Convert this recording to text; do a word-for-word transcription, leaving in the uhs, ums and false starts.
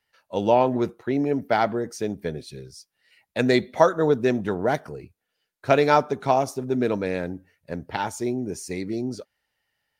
along with premium fabrics and finishes, and they partner with them directly, cutting out the cost of the middleman and passing the savings